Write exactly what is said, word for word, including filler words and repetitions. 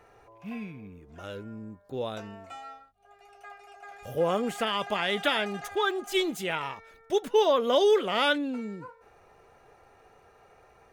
玉门关。黄沙百战穿金甲，不破楼兰